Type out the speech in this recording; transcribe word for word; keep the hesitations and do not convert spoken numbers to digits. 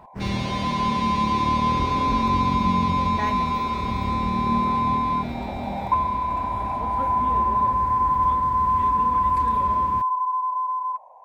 ได้ไหม